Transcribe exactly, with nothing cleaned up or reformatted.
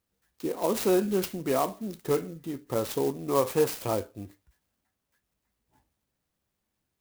Die ausländischen Beamten können die Person nur festhalten.